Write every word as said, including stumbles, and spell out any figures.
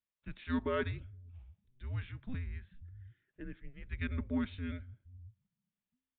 It's your body. Do as you please. And if you need to get an abortion,